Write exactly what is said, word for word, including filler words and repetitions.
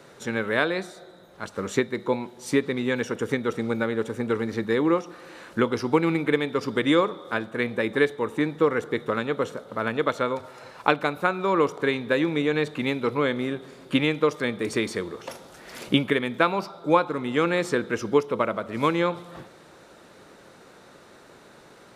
Inversiones reales hasta los siete millones ochocientos cincuenta mil ochocientos veintisiete euros, lo que supone un incremento superior al treinta y tres por ciento respecto al año, al año pasado, alcanzando los treinta y un millones quinientos nueve mil quinientos treinta y seis euros. Incrementamos cuatro millones el presupuesto para patrimonio,